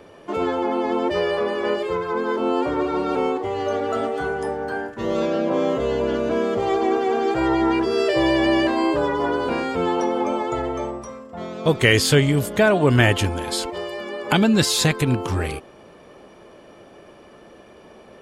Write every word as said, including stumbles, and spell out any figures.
Okay, so you've got to imagine this. I'm in the second grade.